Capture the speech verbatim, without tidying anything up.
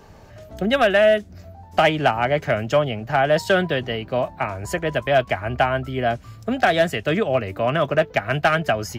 咁因為咧帝拿嘅強壯形態咧，相對地個顏色咧就比較簡單啲啦。咁但係有陣時對於我嚟講咧，我覺得簡單就是